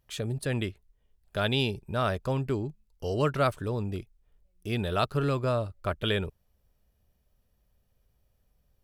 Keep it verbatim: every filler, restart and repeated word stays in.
క్షమించండి, కానీ నా ఎకౌంటు ఓవర్డ్రాఫ్ట్లో ఉంది, ఈ నెలాఖరులోగా కట్టలేను.